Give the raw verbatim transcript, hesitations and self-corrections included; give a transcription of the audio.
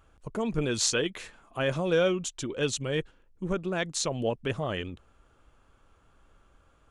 For company's sake, I hallooed to Esme, who had lagged somewhat behind.